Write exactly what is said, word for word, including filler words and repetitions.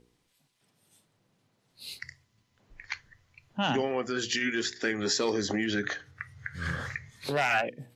Huh. Going with this Judas thing to sell his music. Right.